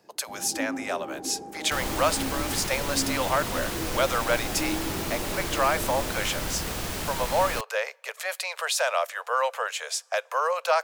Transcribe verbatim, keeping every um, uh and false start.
to withstand the elements, featuring rust-proof stainless steel hardware, weather-ready teak, and quick-dry foam cushions. For Memorial Day, get fifteen percent off your Burrow purchase at burrow dot